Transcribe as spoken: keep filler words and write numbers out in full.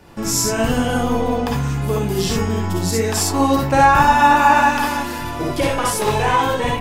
Vamos juntos escutar o que é pastoral, né?